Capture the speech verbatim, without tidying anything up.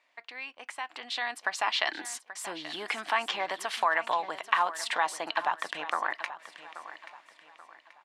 Accept insurance for sessions, so you can find care that's affordable without stressing about the paperwork.